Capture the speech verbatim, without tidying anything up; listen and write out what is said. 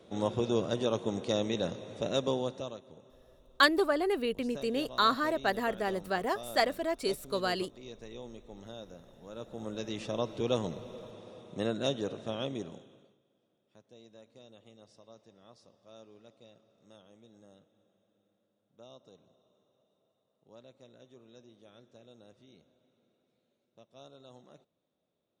وخذوا أجركم كاملا فأبوا وتركوا. అందువలన వీటిని తినే ఆహార పదార్థాల ద్వారా సరఫరా చేసుకోవాలి. ولك الأجر الذي جعلت لنا فيه فقال لهم